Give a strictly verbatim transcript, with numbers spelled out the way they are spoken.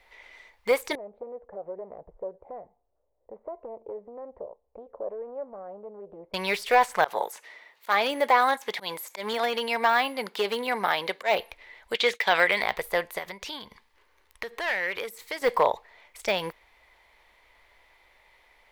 This dimension is covered in episode ten. The second is mental, decluttering your mind and reducing your stress levels, finding the balance between stimulating your mind and giving your mind a break, which is covered in episode seventeen. The third is physical, staying